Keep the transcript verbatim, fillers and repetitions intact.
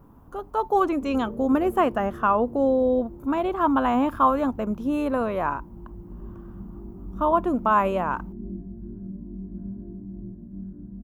ก็ก็กูจริงๆอ่ะกูไม่ได้ใส่ใจเขากูไม่ได้ทำอะไรให้เขาอย่างเต็มที่เลยอ่ะเขาก็ถึงไปอ่ะ